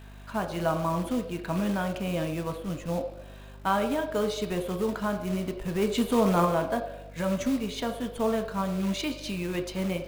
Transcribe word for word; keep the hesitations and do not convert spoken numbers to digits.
카지라 망조기 가면난 개양 유바 순중 아 야걸시베 소동 칸디니데 페베지조 나라다 랑중기 샤수 촐레 칸 뉴시 지유에 체네